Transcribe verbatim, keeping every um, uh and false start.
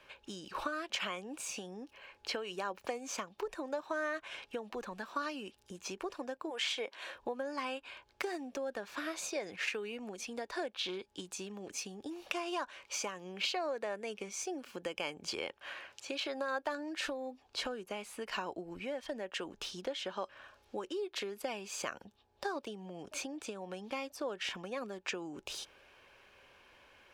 以花传情，秋雨要分享不同的花，用不同的花语以及不同的故事，我们来更多的发现属于母亲的特质，以及母亲应该要享受的那个幸福的感觉。其实呢，当初秋雨在思考五月份的主题的时候，我一直在想，到底母亲节我们应该做什么样的主题？